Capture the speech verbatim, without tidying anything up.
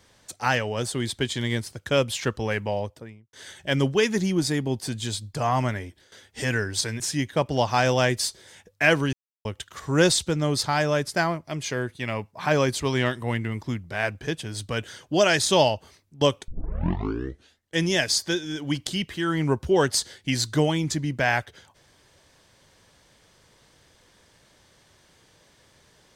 Iowa, so he's pitching against the Cubs triple A ball team. And the way that he was able to just dominate hitters and see a couple of highlights, everything looked crisp in those highlights. Now, I'm sure, you know, highlights really aren't going to include bad pitches, but what I saw looked... And yes, the, the, we keep hearing reports he's going to be back